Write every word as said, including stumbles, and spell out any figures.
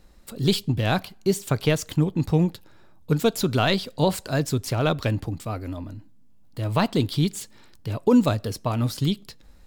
Lichtenberg ist Verkehrsknotenpunkt und wird zugleich oft als sozialer Brennpunkt wahrgenommen. Der Weitling-Kiez, der unweit des Bahnhofs liegt,